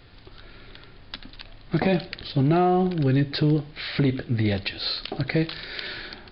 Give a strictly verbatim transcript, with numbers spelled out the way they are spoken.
Okay, so now we need to flip the edges. Okay,